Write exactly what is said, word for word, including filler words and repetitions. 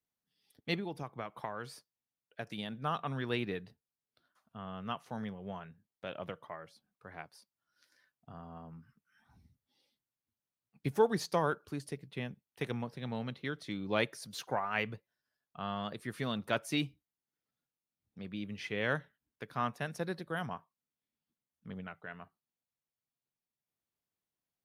Maybe we'll talk about cars at the end, not unrelated, uh, not Formula One, but other cars, perhaps. Um, before we start, please take a chance, take a take a moment here to like, subscribe. Uh, if you're feeling gutsy, maybe even share the content. Send it to grandma. Maybe not grandma.